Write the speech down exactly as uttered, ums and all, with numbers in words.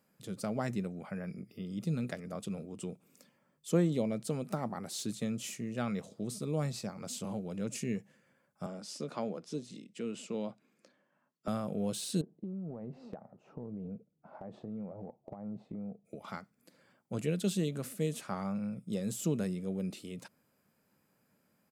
就是在外地的武汉人，你一定能感觉到这种无助。所以有了这么大把的时间去让你胡思乱想的时候，我就去呃思考我自己，就是说呃我是因为想出名，还是因为我关心武汉？我觉得这是一个非常严肃的一个问题。